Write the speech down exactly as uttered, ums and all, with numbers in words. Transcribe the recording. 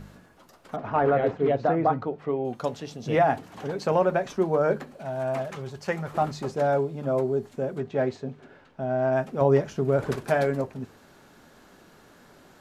at high level yeah, through the season. That backup through consistency. Yeah, but it's a lot of extra work. Uh, there was a team of fanciers there, you know, with uh, with Jason. Uh, all the extra work of the pairing up and the